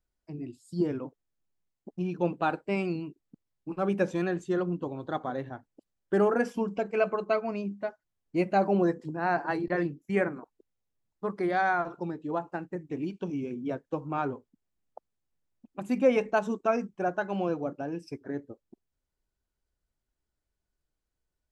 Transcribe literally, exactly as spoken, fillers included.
en el cielo y comparten una habitación en el cielo junto con otra pareja. Pero resulta que la protagonista ya está como destinada a ir al infierno porque ya cometió bastantes delitos y, y actos malos. Así que ella está asustada y trata como de guardar el secreto.